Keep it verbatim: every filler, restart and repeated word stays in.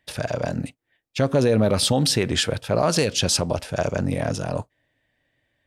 felvenni. Csak azért, mert a szomszéd is vett fel, azért se szabad felvenni jelzálog.